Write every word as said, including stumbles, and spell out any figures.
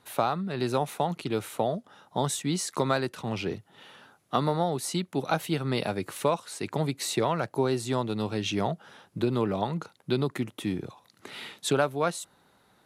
femmes et les enfants qui le font, en Suisse comme à l'étranger. Un moment aussi pour affirmer avec force et conviction la cohésion de nos régions, de nos langues, de nos cultures. Sur la voie